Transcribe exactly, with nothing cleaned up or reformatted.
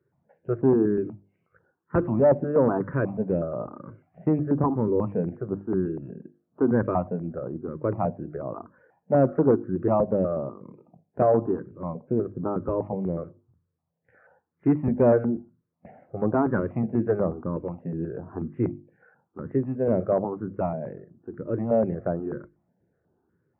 就是它主要是用来看这个薪资通膨螺旋是不是正在发生的一个观察指标啦。那这个指标的高点啊、哦，这个指标的高峰呢，其实跟我们刚刚讲的薪资增长的高峰其实很近。呃，薪资增长高峰是在这个二零二二年三月。